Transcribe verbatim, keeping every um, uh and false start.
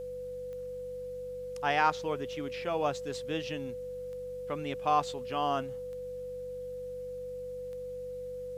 I ask, Lord, that you would show us this vision from the Apostle John.